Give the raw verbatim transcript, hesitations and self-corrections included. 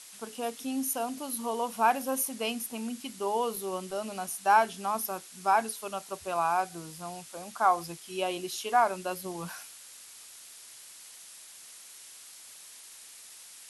Porque aqui em Santos rolou vários acidentes, tem muito idoso andando na cidade, nossa, vários foram atropelados, então foi um caos aqui, e aí eles tiraram das ruas.